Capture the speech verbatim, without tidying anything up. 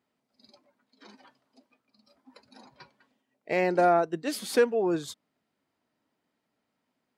And uh, the disassemble was